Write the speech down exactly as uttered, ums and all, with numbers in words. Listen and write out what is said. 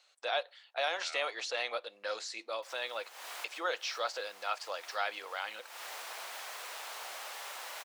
I, I understand what you're saying about the no seatbelt thing. Like, if you were to trust it enough to like drive you around, you're like,